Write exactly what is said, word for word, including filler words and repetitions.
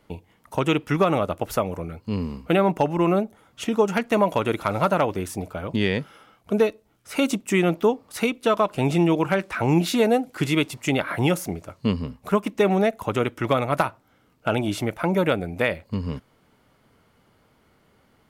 거절이 불가능하다 법상으로는. 음. 왜냐하면 법으로는 실거주할 때만 거절이 가능하다라고 돼 있으니까요. 예. 근데 새 집주인은 또 세입자가 갱신 요구를 할 당시에는 그 집의 집주인이 아니었습니다. 음흠. 그렇기 때문에 거절이 불가능하다라는 게 이 심의 판결이었는데 음흠.